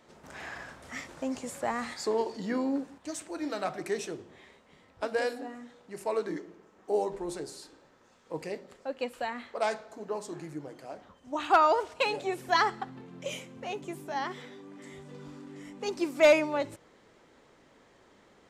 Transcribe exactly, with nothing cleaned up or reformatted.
Thank you, sir. So you just put in an application and Thank then you, you follow the whole process. Okay? Okay, sir. But I could also give you my card. Wow, thank yeah. you, sir. Thank you, sir. Thank you very much.